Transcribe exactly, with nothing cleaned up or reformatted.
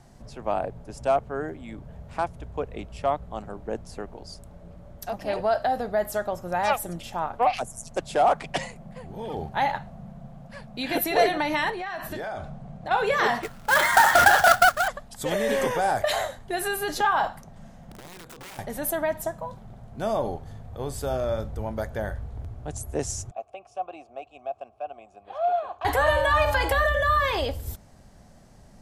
survive. To stop her, you have to put a chalk on her red circles. Okay, okay. What are the red circles? Because I have some chalk. Oh, it's the chalk? Whoa. I, you can see Wait. that in my hand? Yeah. It's the, yeah. Oh, yeah. So we need to go back. This is the chalk. Is this a red circle? No. It was uh, the one back there. What's this? I think somebody's making methamphetamines in this kitchen. I got a knife! I got a knife!